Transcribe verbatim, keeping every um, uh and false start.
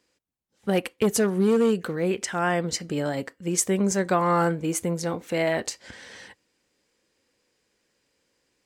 like, it's a really great time to be like, these things are gone. These things don't fit.